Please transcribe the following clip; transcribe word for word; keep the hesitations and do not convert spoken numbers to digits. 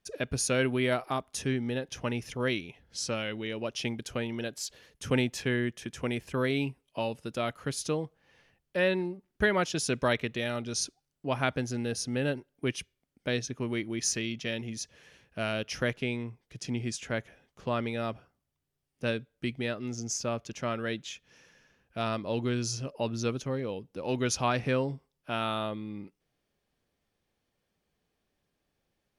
episode, we are up to minute twenty-three. So we are watching between minutes twenty-two to twenty-three of The Dark Crystal. And pretty much just to break it down, just what happens in this minute, which basically we, we see Jen, he's uh, trekking, continue his trek, climbing up the big mountains and stuff to try and reach um, Olga's Observatory, or the Olga's High Hill. Um,